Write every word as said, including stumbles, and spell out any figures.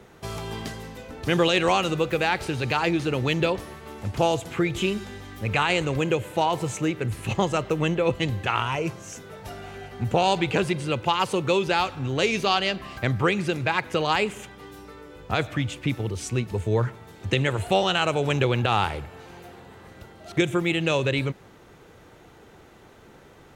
Remember later on in the book of Acts, there's a guy who's in a window and Paul's preaching. The guy in the window falls asleep and falls out the window and dies. And Paul, because he's an apostle, goes out and lays on him and brings him back to life. I've preached people to sleep before, but they've never fallen out of a window and died. It's good for me to know that even